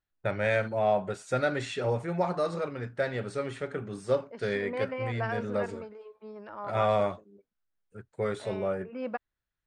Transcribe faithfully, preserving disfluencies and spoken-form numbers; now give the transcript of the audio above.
تمام. اه بس انا مش، هو فيهم واحدة اصغر من التانية بس انا مش فاكر بالظبط آه، الشمال كانت هي اللي مين اصغر من الاصغر. اليمين، اه اصغر اه. من اليمين. كويس آه والله. ليه بقى؟